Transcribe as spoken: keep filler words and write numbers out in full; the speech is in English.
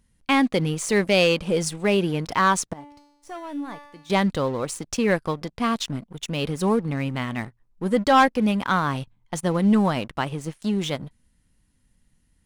Anthony surveyed his radiant aspect, so unlike the gentle or satirical detachment which made his ordinary manner, with a darkening eye, as though annoyed by his effusion.